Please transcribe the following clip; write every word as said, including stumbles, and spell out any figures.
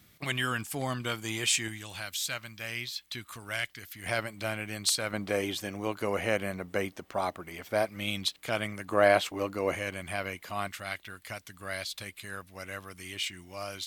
When you're informed of the issue, you'll have seven days to correct. If you haven't done it in seven days, then we'll go ahead and abate the property. If that means cutting the grass, we'll go ahead and have a contractor cut the grass, take care of whatever the issue was,